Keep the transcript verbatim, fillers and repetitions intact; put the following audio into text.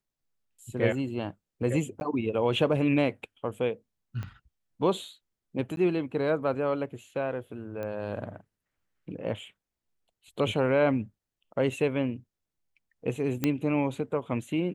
بس جامد. لذيذ يعني، لذيذ جامد. قوي، لو هو شبه الماك حرفيا. بص، نبتدي بالامكانيات بعدها اقول لك السعر في ال- في الاخر. ستاشر رام، اي سبعة، اس اس دي ميتين وستة وخمسين،